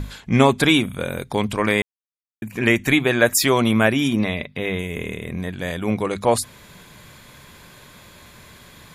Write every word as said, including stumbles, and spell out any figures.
no triv contro le, le trivellazioni marine e nel, lungo le coste